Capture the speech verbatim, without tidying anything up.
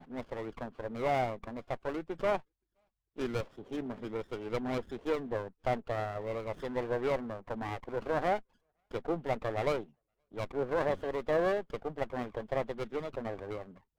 nuestra disconformidad con estas políticas y le exigimos y le seguiremos exigiendo tanto a la delegación del gobierno como a Cruz Roja que cumplan con la ley y a Cruz Roja sobre todo que cumplan con el contrato que tiene con el gobierno.